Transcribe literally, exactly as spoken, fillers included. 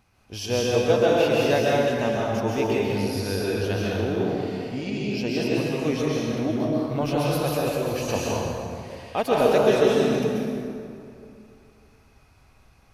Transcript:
że dogadał się z jakimś tam człowiekiem z rzędu i że jest możliwość, że ten dług może zostać odpuszczony. A to dlatego, że